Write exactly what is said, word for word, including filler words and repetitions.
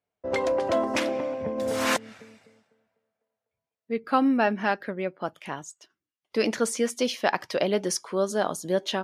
Willkommen beim Her Career Podcast. Du interessierst dich für aktuelle Diskurse aus Wirtschaft,